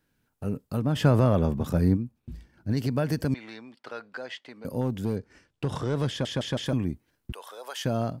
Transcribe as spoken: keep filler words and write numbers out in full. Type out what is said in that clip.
על, על מה שעבר עליו בחיים. אני קיבלתי את המילים, התרגשתי מאוד, ותוך רבע שעה, שעה, שעה, תוך רבע שעה,